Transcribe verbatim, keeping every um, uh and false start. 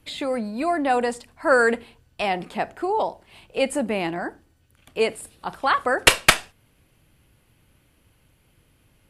sure you're noticed, heard, and kept cool. It's a banner, it's a clapper,